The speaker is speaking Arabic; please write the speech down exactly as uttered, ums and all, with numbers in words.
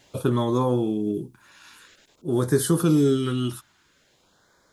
في الموضوع و... وتشوف ال...